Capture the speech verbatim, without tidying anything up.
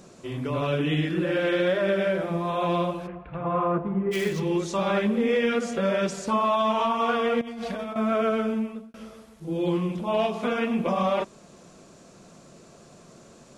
In Galiläa tat Jesus sein erstes Zeichen und offenbart